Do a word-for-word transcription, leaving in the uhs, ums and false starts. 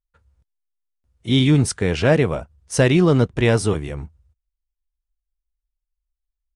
Июньское жарево царило над Приазовьем.